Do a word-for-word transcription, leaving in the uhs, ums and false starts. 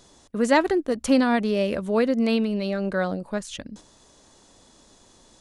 It was evident that Thénardier avoided naming the young girl in question.